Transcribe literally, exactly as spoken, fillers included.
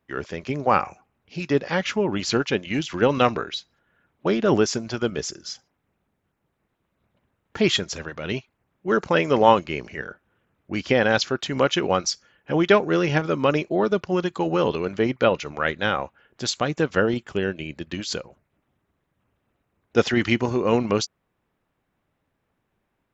You're thinking, wow, he did actual research and used real numbers. Way to listen to the misses. Patience, everybody. We're playing the long game here. We can't ask for too much at once, and we don't really have the money or the political will to invade Belgium right now, despite the very clear need to do so. The three people who own most